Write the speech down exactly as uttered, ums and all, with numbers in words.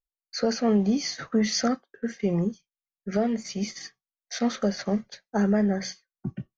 soixante-dix rue Sainte-Euphémie, vingt-six, cent soixante à Manas